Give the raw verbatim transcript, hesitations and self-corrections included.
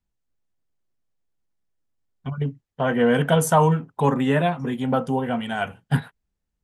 Para que ver que Saul corriera, Breaking Bad tuvo que caminar.